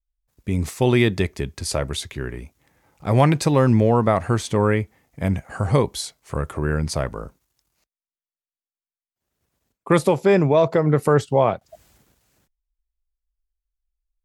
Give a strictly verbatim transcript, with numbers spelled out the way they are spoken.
being fully addicted to cybersecurity. I wanted to learn more about her story and her hopes for a career in cyber. Crystal Finn, welcome to First Watt.